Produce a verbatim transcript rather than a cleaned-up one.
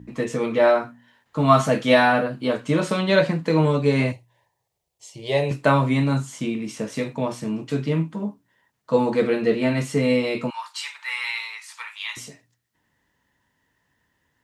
¿viste? Se volvía como a saquear. Y al tiro, según yo, la gente como que, si bien estamos viendo en civilización como hace mucho tiempo, como que prenderían ese como chip de supervivencia.